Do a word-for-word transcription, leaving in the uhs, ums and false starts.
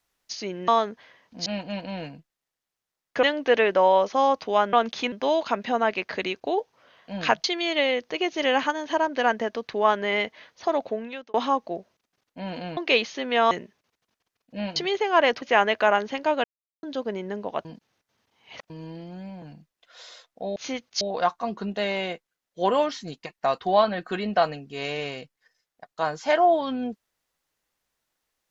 수 있는 응, 응, 응. 기능들을 넣어서 도안 그런 기능도 간편하게 그리고 응. 같이 취미를 뜨개질을 하는 사람들한테도 도안을 서로 공유도 하고 응, 응. 그런 게 있으면 응. 취미생활에 되지 않을까라는 생각을 해본 적은 있는 것 같아요. 음. 어, 어, 약간 근데 어려울 순 있겠다. 도안을 그린다는 게 약간 새로운